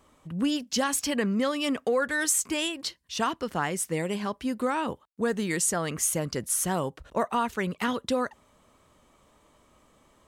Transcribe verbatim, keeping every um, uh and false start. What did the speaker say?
We just hit a million orders stage. Shopify's there to help you grow. Whether you're selling scented soap or offering outdoor